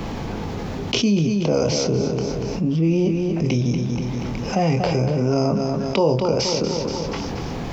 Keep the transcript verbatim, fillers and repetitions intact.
Kids really like the dogs.